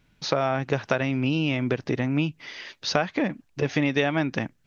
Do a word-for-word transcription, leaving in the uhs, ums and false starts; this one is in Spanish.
o sea, gastar en mí, e invertir en mí. ¿Sabes qué? Definitivamente.